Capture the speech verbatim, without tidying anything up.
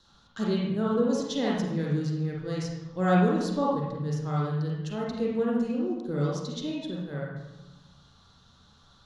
I didn't know there was a chance of your losing your place, or I would have spoken to Miss Harland and tried to get one of the old girls to change with her.